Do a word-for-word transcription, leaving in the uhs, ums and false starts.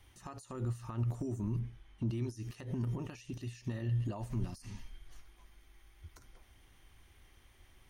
Fahrzeuge fahren Kurven, indem sie Ketten unterschiedlich schnell laufen lassen.